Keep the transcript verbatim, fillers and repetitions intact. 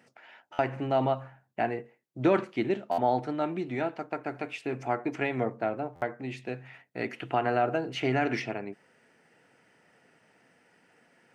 Python'da ama yani dört gelir ama altından bir dünya tak tak tak tak işte farklı framework'lerden, farklı işte e, kütüphanelerden şeyler düşer hani.